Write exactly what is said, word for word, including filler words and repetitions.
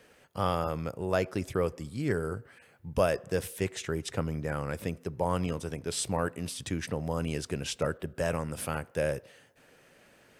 um, likely throughout the year. But the fixed rates coming down, I think the bond yields, I think the smart institutional money is going to start to bet on the fact that